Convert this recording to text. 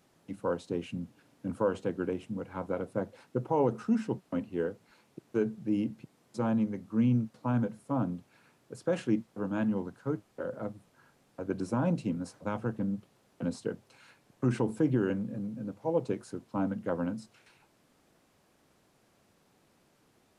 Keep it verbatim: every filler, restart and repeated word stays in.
deforestation and forest degradation would have that effect. But Paul, a crucial point here is that the people designing the Green Climate Fund, especially Emmanuel, the co-chair of uh, the design team, the South African minister, a crucial figure in, in, in the politics of climate governance,